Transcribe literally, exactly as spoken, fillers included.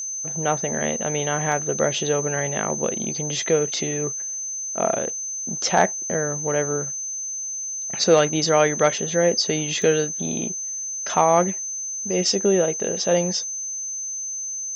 nothing, right? I mean, I have the brushes open right now, but you can just go to uh, tech or whatever. So like these are all your brushes, right? So you just go to the cog, basically, like the settings,